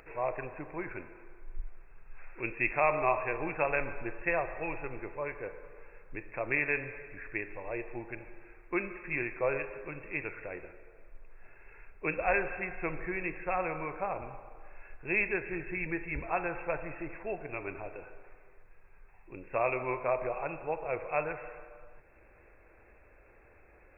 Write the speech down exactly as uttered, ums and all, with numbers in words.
Fragen zu prüfen. Und sie kam nach Jerusalem mit sehr großem Gefolge, mit Kamelen, die Spezerei trugen, und viel Gold und Edelsteine. Und als sie zum König Salomo kam, redete sie mit ihm alles, was sie sich vorgenommen hatte. Und Salomo gab ihr Antwort auf alles,